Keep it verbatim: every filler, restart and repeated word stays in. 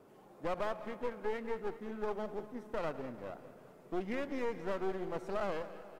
जब आप टिकट देंगे तो तीन लोगों को किस तरह देंगे? तो ये भी एक जरूरी मसला है।